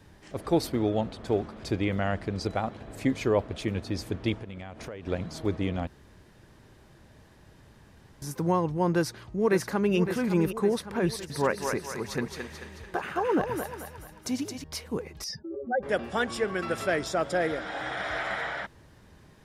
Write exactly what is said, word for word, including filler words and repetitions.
Of course, we will want to talk to the Americans about future opportunities for deepening our trade links with the United States. As the world wonders what is coming, including, of course, post-Brexit Britain. But how on earth did he do it? I'd like to punch him in the face, I'll tell you.